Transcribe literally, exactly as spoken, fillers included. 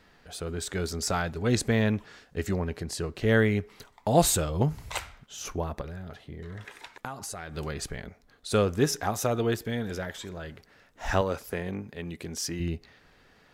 So this goes inside the waistband if you want to conceal carry. Also, swap it out here, outside the waistband. So this outside the waistband is actually like hella thin, and you can see